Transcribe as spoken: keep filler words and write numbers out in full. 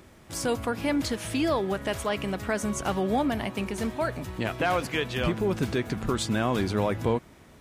So for him to feel what that's like in the presence of a woman, I think is important. Yeah, that was good, Jill. People with addictive personalities are like both.